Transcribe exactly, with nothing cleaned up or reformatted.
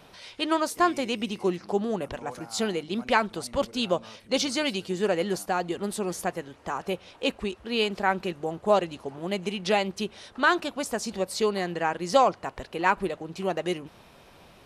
E nonostante i debiti con il comune per la fruizione dell'impianto sportivo, decisioni di chiusura dello stadio non sono state adottate e qui rientra anche il buon cuore di comune e dirigenti, ma anche questa situazione andrà risolta perché l'Aquila continua ad avere un